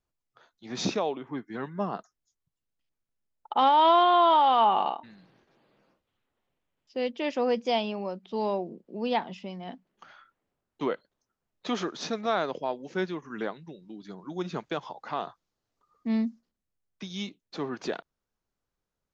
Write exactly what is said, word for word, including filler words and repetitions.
你的效率会比别人慢。哦，嗯，所以这时候会建议我做无氧训练。对，就是现在的话，无非就是两种路径。如果你想变好看，嗯，第一就是减，